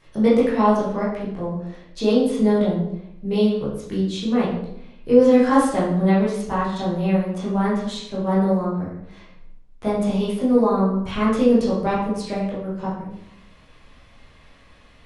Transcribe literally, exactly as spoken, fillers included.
Amid the crowds of work people, Jane Snowdon made what speed she might. It was her custom, whenever dispatched on an errand, to run till she could run no longer, then to hasten along, panting until breath and strength were recovered.